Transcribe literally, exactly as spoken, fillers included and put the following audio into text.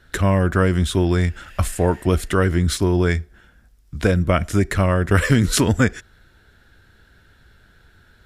car driving slowly, a forklift driving slowly, then back to the car driving slowly.